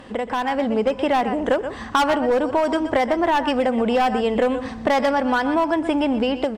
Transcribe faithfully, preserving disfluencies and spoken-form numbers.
என்ற கனவில் மிதக்கிறார் என்றும் அவர் ஒருபோதும் பிரதமராகிவிட முடியாது என்றும் பிரதமர் மன்மோகன் சிங்கின் வீட்டு